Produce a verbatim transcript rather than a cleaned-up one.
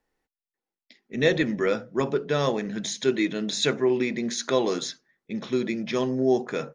In Edinburgh, Robert Darwin had studied under several leading scholars, including John Walker.